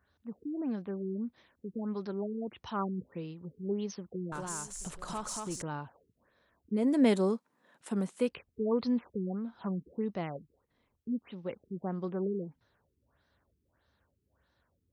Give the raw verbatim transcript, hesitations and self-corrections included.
The ceiling of the room resembled a large palm tree with leaves of glass, glass of costly glass. And in the middle, from a thick golden stem, hung two beds, each of which resembled a lily.